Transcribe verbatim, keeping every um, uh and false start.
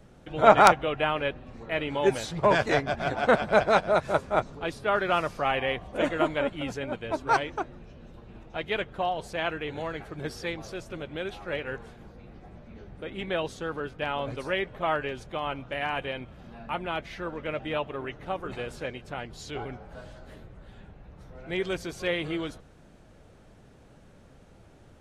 It could go down at any moment. It's smoking. I started on a Friday, figured I'm going to ease into this, right? I get a call Saturday morning from this same system administrator. The email server's down, the RAID card has gone bad, and I'm not sure we're going to be able to recover this anytime soon. Needless to say, he was